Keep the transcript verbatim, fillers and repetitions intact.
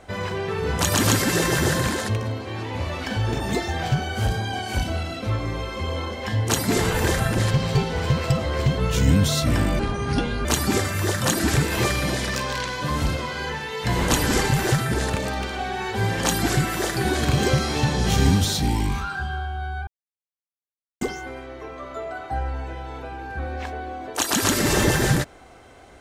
Juicy.